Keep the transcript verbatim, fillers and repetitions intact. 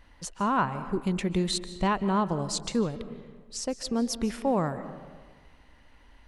It was I who introduced that novelist to it six months before.